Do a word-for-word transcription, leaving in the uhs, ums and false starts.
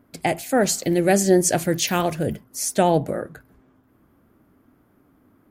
at first in the residence of her childhood, Stallburg.